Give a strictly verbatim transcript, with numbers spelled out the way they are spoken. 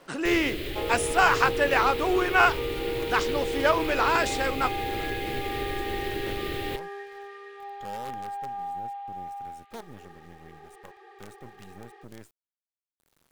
خلي الساحة لعدونا. نحن في يوم العاشر نق... To jest to biznes, który jest ryzykowny, żeby w niego inwestować. To jest to biznes, który jest